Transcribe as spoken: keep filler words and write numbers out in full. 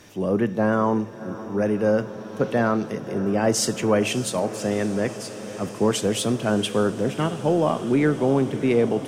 Floated down, ready to put down in the ice situation, salt, sand mix. Of course, there's sometimes where there's not a whole lot we are going to be able